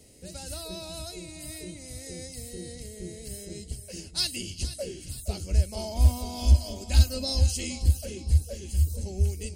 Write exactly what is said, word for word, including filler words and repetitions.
علی فقر ما در باشی خون